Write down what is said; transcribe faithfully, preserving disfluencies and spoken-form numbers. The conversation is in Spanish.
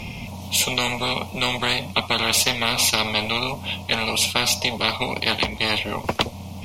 Su nombre, nombre aparece más a menudo en los Fasti bajo el Imperio.